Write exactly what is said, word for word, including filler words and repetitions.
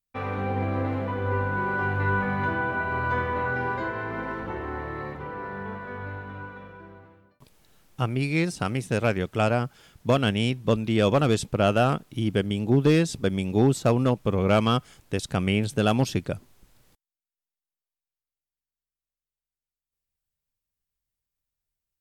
Amigues, amics de Ràdio Clara, bona nit, bon dia o bona vesprada i benvingudes, benvinguts a un nou programa dels Camins de la Música.